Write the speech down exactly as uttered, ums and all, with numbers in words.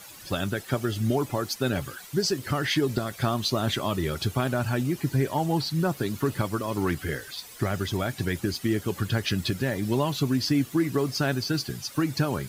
Plan that covers more parts than ever. Visit carshield.com slash audio to find out how you can pay almost nothing for covered auto repairs. Drivers who activate this vehicle protection today will also receive free roadside assistance, free towing,